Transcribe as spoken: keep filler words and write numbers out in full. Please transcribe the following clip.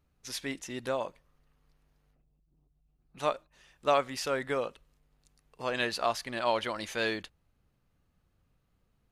to speak to your dog. That that would be so good. Like, you know, just asking it, oh, do you want any food?